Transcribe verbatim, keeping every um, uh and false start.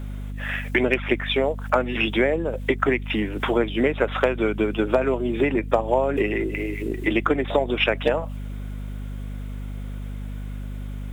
une réflexion individuelle et collective. Pour résumer, ça serait de, de, de valoriser les paroles et, et, et les connaissances de chacun